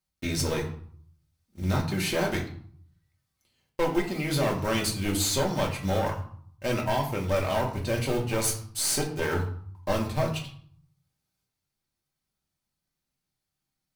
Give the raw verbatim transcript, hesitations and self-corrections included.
easily. Not too shabby. But we can use our brains to do so much more, and often let our potential just sit there untouched.